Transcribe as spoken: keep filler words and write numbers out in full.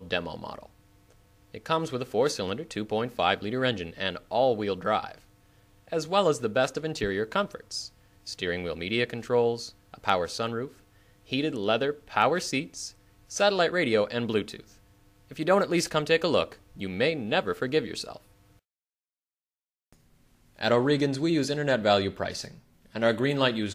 demo model. It comes with a four-cylinder two point five liter engine and all-wheel drive, as well as the best of interior comforts, steering wheel media controls, a power sunroof, heated leather power seats, satellite radio, and Bluetooth. If you don't at least come take a look, you may never forgive yourself. At O'Regan's, we use internet value pricing, and our Greenlight used